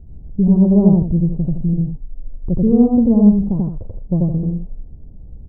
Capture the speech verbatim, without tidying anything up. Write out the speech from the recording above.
You have a right to distrust me, but you are on the wrong track, Waterloo.